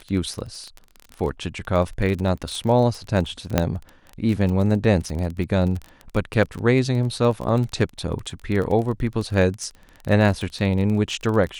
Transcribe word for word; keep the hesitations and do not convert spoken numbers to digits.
useless, for Chichikov paid not the smallest attention to them, even when the dancing had begun, but kept raising himself on tiptoe to peer over people's heads and ascertain in which direction